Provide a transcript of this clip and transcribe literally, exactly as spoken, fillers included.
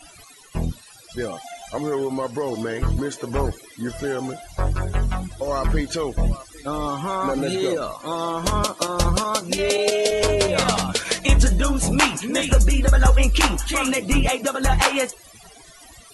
Yeah, I'm here with my bro, man, Mister Bo. You feel me? R I P two. Uh-huh, yeah, uh-huh, uh-huh, yeah. Introduce me, Mister B double O N key, from that D A double L A S.